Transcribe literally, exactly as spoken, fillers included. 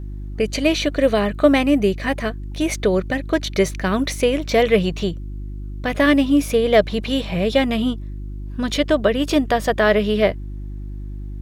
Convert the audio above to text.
पिछले शुक्रवार को मैंने देखा था कि स्टोर पर कुछ डिस्काउंट सेल चल रही थी। पता नहीं सेल अभी भी है या नहीं। मुझे तो बड़ी चिंता सता रही है।